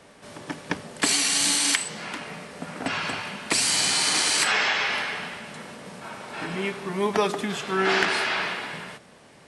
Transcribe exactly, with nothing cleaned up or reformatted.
Remove those two screws.